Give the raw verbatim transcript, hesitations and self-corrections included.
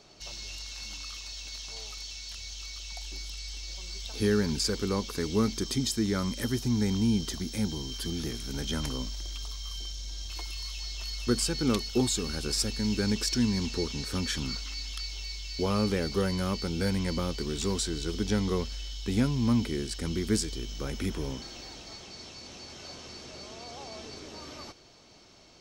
Here in Sepilok, they work to teach the young everything they need to be able to live in the jungle. But Sepilok also has a second and extremely important function. While they are growing up and learning about the resources of the jungle, the young monkeys can be visited by people.